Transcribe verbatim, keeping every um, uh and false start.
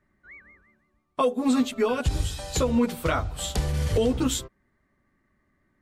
Alguns antibióticos são muito fracos, outros